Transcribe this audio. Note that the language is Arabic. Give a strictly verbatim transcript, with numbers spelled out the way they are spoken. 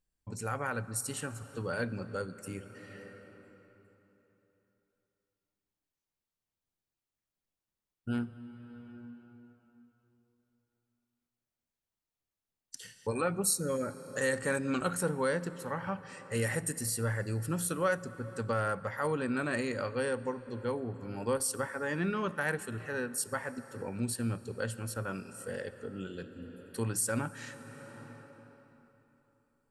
بتلعبها على بلاي ستيشن فبتبقى اجمد بقى بكتير. مم. والله بص، هو هي كانت من اكتر هواياتي بصراحه، هي حته السباحه دي. وفي نفس الوقت كنت ب- بحاول ان انا ايه اغير برضو جو في موضوع السباحه ده، يعني انه انت عارف الحته السباحه دي بتبقى موسم، ما بتبقاش مثلا في كل طول السنه.